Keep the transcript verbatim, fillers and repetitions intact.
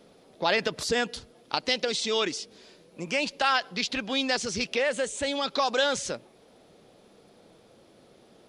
quarenta por cento? Atentem os senhores. Ninguém está distribuindo essas riquezas sem uma cobrança.